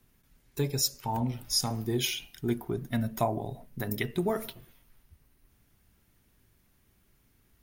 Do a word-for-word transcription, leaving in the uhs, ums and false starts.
Take a sponge, some dish liquid and a towel, then get to work!